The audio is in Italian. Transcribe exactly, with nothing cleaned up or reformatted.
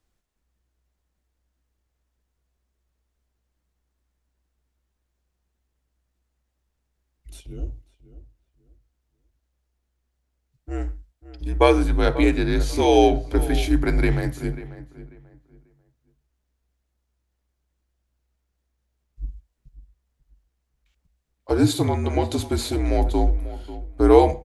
Mm. Di base se vai a piedi adesso preferisci prendere i mezzi. Adesso non molto spesso in moto, però